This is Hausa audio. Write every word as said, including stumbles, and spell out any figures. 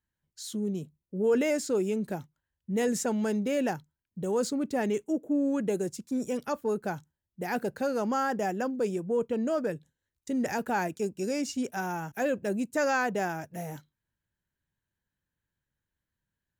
su ne Wole Soyinka, Nelson Mandela da wasu mutane uku daga cikin 'yan Afirka da aka karrama da lambar yabo ta Nobel tun da aka ƙirƙire shi a alif ɗari tara da ɗaya.